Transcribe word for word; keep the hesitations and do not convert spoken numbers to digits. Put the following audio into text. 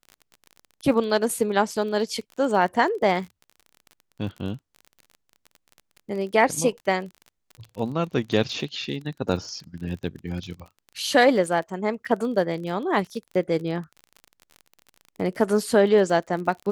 Ki bunların simülasyonları çıktı zaten de. Hı hı. Yani Ama gerçekten onlar da gerçek şeyi ne kadar simüle edebiliyor acaba? şöyle zaten hem kadın da deniyor onu erkek de deniyor. Yani kadın söylüyor zaten bak bu